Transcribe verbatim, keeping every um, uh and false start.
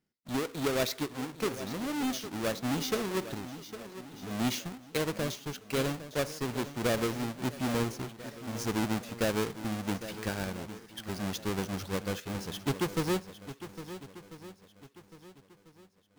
E eu, e eu acho que, quer dizer, não é nicho, eu acho que nicho é outro. O nicho é daquelas pessoas que querem quase ser doutoradas em, em finanças e saber identificar, identificar as coisinhas todas nos relatórios financeiros. Eu estou a fazer, eu estou a fazer, eu estou a fazer, eu estou a fazer.